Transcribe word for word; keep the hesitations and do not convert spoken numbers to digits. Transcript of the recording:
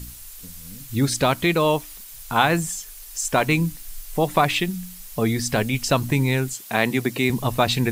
Mm-hmm. You started off as studying for fashion, or you studied something else and you became a fashion